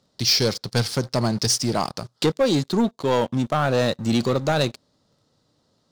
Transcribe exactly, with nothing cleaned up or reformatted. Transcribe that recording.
t-shirt perfettamente stirata. Che poi il trucco mi pare di ricordare